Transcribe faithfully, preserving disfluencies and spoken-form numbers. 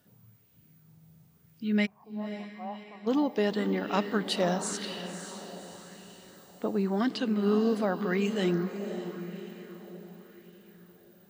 You may feel a little bit in your upper chest, but we want to move our breathing